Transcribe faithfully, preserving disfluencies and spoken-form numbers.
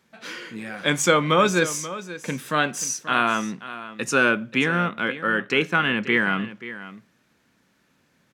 Yeah. And so Moses, and so Moses confronts, confronts um, um, it's a Biram, or, or Dathan and Abiram.